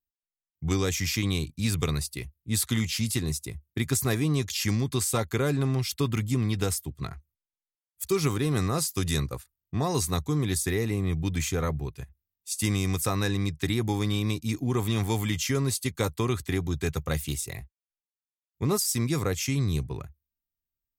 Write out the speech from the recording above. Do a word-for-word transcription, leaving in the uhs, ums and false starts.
Было ощущение избранности, исключительности, прикосновения к чему-то сакральному, что другим недоступно. В то же время нас, студентов, мало знакомили с реалиями будущей работы, с теми эмоциональными требованиями и уровнем вовлеченности, которых требует эта профессия. У нас в семье врачей не было.